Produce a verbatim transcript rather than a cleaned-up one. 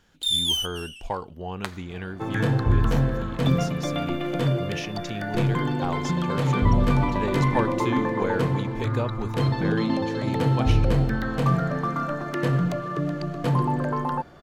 You heard part one of the interview with the N C C mission team leader, Allison Turcho. Today is part two, where we pick up with a very intriguing question.